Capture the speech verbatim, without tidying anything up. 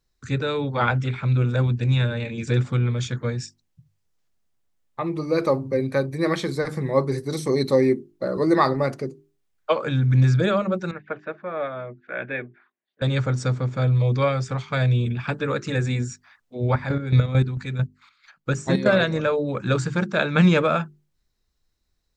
كده وبعدي الحمد لله، والدنيا يعني زي الفل ماشية كويس. الحمد لله. طب انت الدنيا ماشيه ازاي في المواد؟ بتدرسوا ايه؟ طيب قول لي معلومات كده. اه ال- بالنسبة لي اه أنا بدل الفلسفة في آداب، تانية فلسفة، فالموضوع صراحة يعني لحد دلوقتي لذيذ وحابب المواد وكده. بس انت ايوه يعني ايوه. لو لو سافرت ألمانيا بقى